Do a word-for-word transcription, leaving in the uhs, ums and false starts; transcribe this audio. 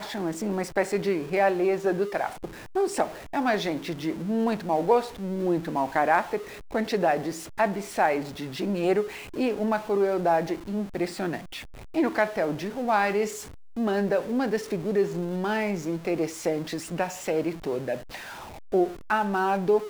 acham assim uma espécie de realeza do tráfico. Não são. É uma gente de muito mau gosto, muito mau caráter, quantidades abissais de dinheiro e uma crueldade impressionante. E no cartel de Juárez manda uma das figuras mais interessantes da série toda, o Amado